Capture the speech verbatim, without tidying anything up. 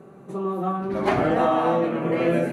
समाधान